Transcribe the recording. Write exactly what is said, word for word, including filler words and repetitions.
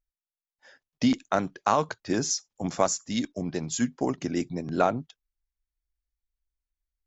Die Antarktis umfasst die um den Südpol gelegenen Land